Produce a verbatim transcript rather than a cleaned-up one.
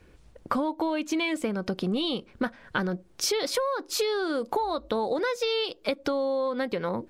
高校いちねん生の時に、ま、あの中小中高と同じえっとなんていうの